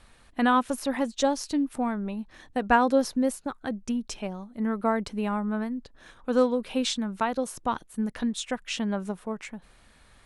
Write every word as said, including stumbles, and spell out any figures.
An officer has just informed me that Baldos missed not a detail in regard to the armament or the location of vital spots in the construction of the fortress.